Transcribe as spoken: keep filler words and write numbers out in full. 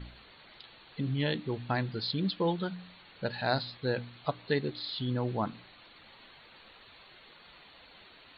In here you'll find the scenes folder that has the updated Xeno one.